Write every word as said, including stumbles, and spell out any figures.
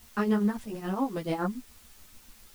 I know nothing at all, madame.